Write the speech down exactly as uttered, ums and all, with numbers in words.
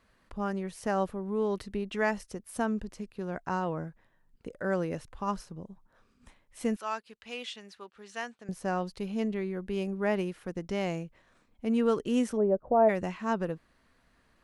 upon yourself a rule to be dressed at some particular hour, the earliest possible, since occupations will present themselves to hinder your being ready for the day, and you will easily acquire the habit of